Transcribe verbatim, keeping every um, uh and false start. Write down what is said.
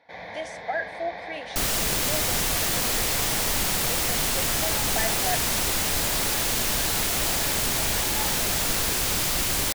This artful creation is by what